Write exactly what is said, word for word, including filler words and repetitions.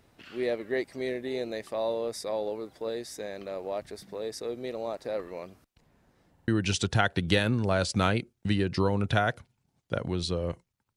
We have a great community, and they follow us all over the place and uh, watch us play, so it would mean a lot to everyone. We were just attacked again last night via drone attack. That was uh,